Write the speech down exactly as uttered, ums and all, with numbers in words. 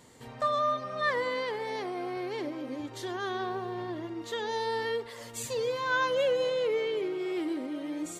阵阵下雨下